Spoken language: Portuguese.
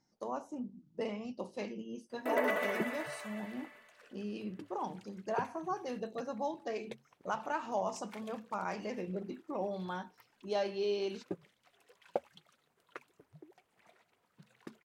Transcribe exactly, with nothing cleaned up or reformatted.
Estou assim, bem, estou feliz que eu realizei meu sonho e pronto, graças a Deus. Depois eu voltei lá para a roça para o meu pai, levei meu diploma, e aí eles